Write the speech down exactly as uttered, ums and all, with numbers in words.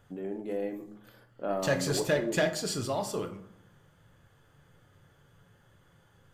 noon game. Um, Texas Tech. Texas is also in.